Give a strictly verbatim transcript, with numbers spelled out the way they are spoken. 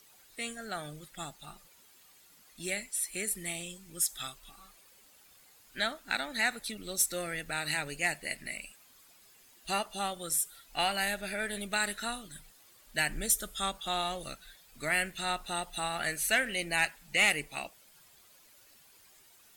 thing alone with Pawpaw. Yes, his name was Pawpaw. No, I don't have a cute little story about how he got that name. Pawpaw was all I ever heard anybody call him. Not Mister Pawpaw or Grandpa Pawpaw, and certainly not Daddy Pawpaw.